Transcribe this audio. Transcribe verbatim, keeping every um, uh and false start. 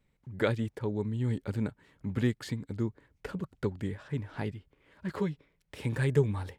ꯒꯥꯔꯤ ꯊꯧꯕ ꯃꯤꯑꯣꯏ ꯑꯗꯨꯅ ꯕ꯭ꯔꯦꯛꯁꯤꯡ ꯑꯗꯨ ꯊꯕꯛ ꯇꯧꯗꯦ ꯍꯥꯏꯅ ꯍꯥꯏꯔꯤ꯫ ꯑꯩꯈꯣꯏ ꯊꯦꯡꯒꯥꯏꯗꯧ ꯃꯥꯜꯂꯦ꯫